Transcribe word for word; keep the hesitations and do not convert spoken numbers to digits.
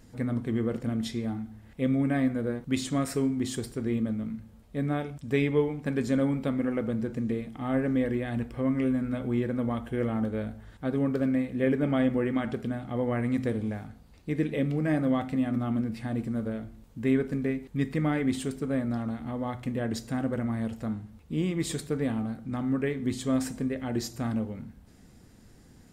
നമുക്ക് വിവർത്തനം ചെയ്യാം. എമൂന എന്നത് വിശ്വാസവും വിശ്വസ്തതയും എന്നും. എന്നാൽ ദൈവവും തന്റെ ജനവും തമ്മിലുള്ള ബന്ധത്തിന്റെ ആഴമേറിയ അനുഭവങ്ങളിൽ നിന്ന് ഉയരുന്ന വാക്കുകളാണിത്. അതുകൊണ്ട് തന്നെ ലളിതമായ മൊഴിമാറ്റത്തിന് അവ വഴങ്ങിത്തരില്ല. ഇതിൽ എമൂന എന്ന വാക്കിനെയാണ് നാം ഇന്ന് ധ്യാനിക്കുന്നത്. ദൈവത്തിന്റെ നിത്യമായ വിശ്വസ്തത എന്നാണ് ആ വാക്കിന്റെ അടിസ്ഥാനപരമായ അർത്ഥം. ഈ വിശ്വസ്തതയാണ് നമ്മുടെ വിശ്വാസത്തിന്റെ അടിസ്ഥാനവും.